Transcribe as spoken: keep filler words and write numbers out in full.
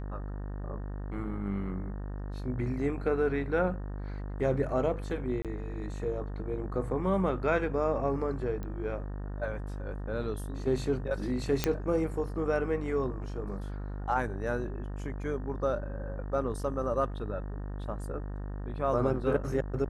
Bak. Hmm. Şimdi bildiğim kadarıyla ya bir Arapça bir şey yaptı benim kafamı ama galiba Almancaydı bu ya. Evet, evet, helal olsun. Şaşırt, Gerçekten. şaşırtma infosunu vermen iyi olmuş ama. Aynen yani, çünkü burada e, ben olsam ben Arapça derdim şahsen. Çünkü Bana Almanca biraz yardım